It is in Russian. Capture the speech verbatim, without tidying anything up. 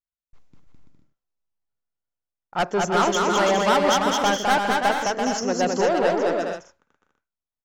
А ты знал, что моя бабушка так так так вкусно готовит?